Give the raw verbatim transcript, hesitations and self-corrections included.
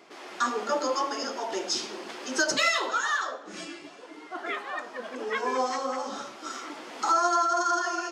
啊，我刚刚讲没有我白唱，伊做跳好。我爱。